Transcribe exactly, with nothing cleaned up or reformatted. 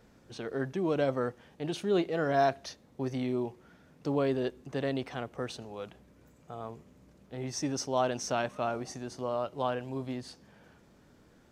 or, or do whatever, and just really interact with you the way that, that any kind of person would. Um, and you see this a lot in sci-fi, we see this a lot, a lot in movies.